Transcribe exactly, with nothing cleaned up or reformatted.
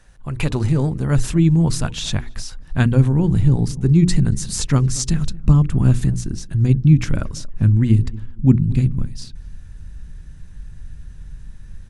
On Kettle Hill there are three more such shacks, and over all the hills the new tenants have strung stout barbed wire fences and made new trails and reared wooden gateways.